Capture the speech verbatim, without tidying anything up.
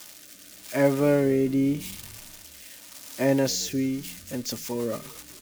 Eveready, Anna Sui and Sephora